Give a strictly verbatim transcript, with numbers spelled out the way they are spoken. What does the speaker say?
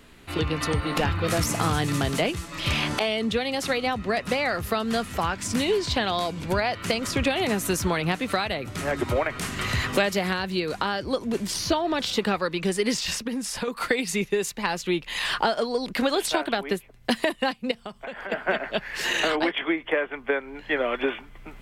Vince will be back with us on Monday. And joining us right now, Bret Baier from the Fox News Channel. Bret, thanks for joining us this morning. Happy Friday. Yeah, good morning. Glad to have you. Uh, so much to cover because it has just been so crazy this past week. Uh, can we let's talk about week? this? I know. uh, which week hasn't been, you know, just